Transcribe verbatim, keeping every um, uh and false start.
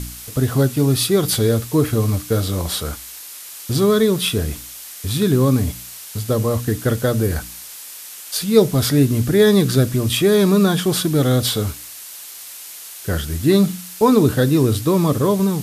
Прихватило сердце, и от кофе он отказался. Заварил чай. Зеленый, с добавкой каркаде. Съел последний пряник, запил чаем и начал собираться. Каждый день он выходил из дома ровно в